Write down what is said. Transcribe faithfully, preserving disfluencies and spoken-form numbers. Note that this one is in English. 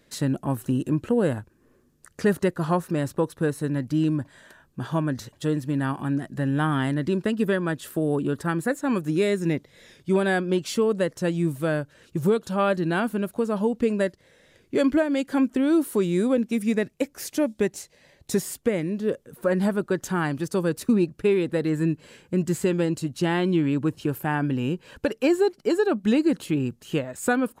of the employer. Cliff Decker-Hofmeyr spokesperson Nadeem Mohammed joins me now on the line. Nadeem, thank you very much for your time. It's that time of the year, isn't it? You want to make sure that uh, you've uh, you've worked hard enough, and of course are hoping that your employer may come through for you and give you that extra bit to spend and have a good time, just over a two-week period, that is in, in December into January with your family. But is it is it obligatory here? Some, of